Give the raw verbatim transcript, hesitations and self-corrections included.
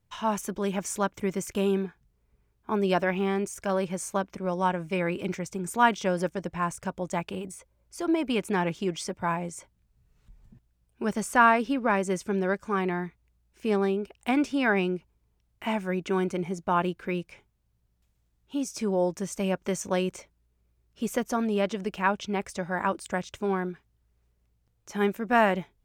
possibly have slept through this game. On the other hand, Scully has slept through a lot of very interesting slideshows over the past couple decades, so maybe it's not a huge surprise. With a sigh, he rises from the recliner, feeling and hearing every joint in his body creak. He's too old to stay up this late. He sits on the edge of the couch next to her outstretched form. Time for bed,